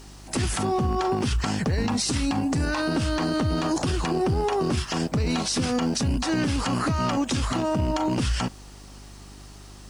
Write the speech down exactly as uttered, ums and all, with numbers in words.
任性的挥霍，每场争执和好之后。